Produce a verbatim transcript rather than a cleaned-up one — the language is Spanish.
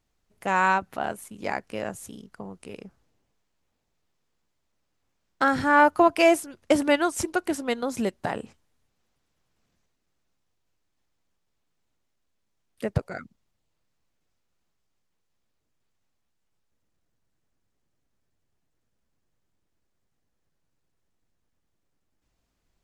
capas y ya queda así, como que... Ajá, como que es, es menos, siento que es menos letal. Te toca.